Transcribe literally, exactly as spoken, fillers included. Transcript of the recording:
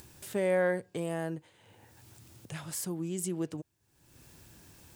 fair, and that was so easy with the